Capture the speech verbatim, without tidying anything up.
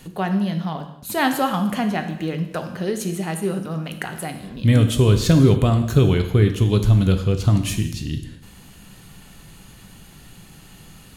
观念哈，虽然说好像看起来比别人懂，可是其实还是有很多的美感在里面。没有错，像我有帮客委会做过他们的合唱曲集，